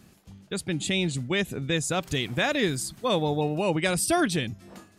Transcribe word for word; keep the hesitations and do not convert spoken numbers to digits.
Just been changed with this update. That is... Whoa, whoa, whoa, whoa. We got a surgeon.